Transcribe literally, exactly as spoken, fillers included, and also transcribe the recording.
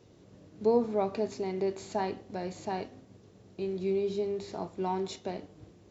both rockets landed side by side in Indonesia's of launch pad